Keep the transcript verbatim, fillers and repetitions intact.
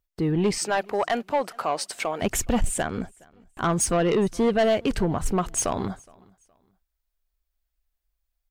Du lyssnar på en podcast från Expressen. Ansvarig utgivare är Thomas Mattsson.